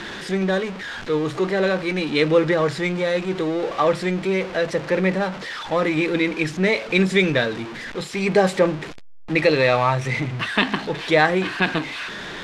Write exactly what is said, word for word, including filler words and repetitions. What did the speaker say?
Swing डाली तो उसको क्या लगा कि नहीं ये बॉल भी आउट स्विंग ही आएगी, तो वो आउट स्विंग के चक्कर में था और ये इसने इन स्विंग डाल दी तो सीधा स्टंप निकल गया वहाँ से। वो क्या ही